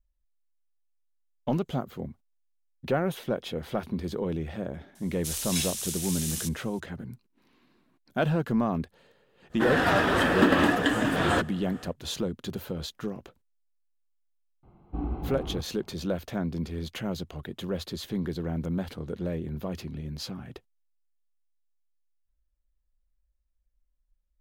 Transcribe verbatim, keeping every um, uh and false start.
On the platform, Gareth Fletcher flattened his oily hair and gave a thumbs up to the woman in the control cabin. At her command, the egg carriage would be yanked up the slope to the first drop. Fletcher slipped his left hand into his trouser pocket to rest his fingers around the metal that lay invitingly inside.